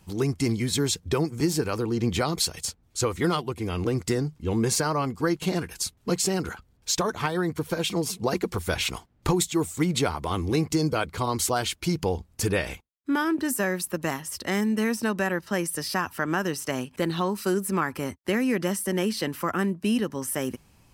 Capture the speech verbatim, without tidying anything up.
LinkedIn users don't visit other leading job sites. So if you're not looking on LinkedIn, you'll miss out on great candidates like Sandra. Start hiring professionals like a professional. Post your free job on linkedin.com slash people today. Mom deserves the best, and there's no better place to shop for Mother's Day than Whole Foods Market. They're your destination for unbeatable savings.